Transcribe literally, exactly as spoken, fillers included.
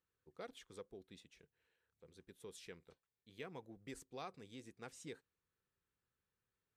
карточку за полтысячи, там, за пятьсот с чем-то, и я могу бесплатно ездить на всех